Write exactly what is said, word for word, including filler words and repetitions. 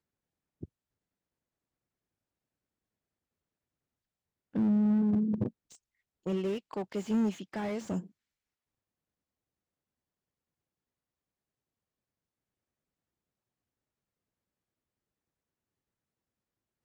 Mm, el eco, ¿qué significa eso?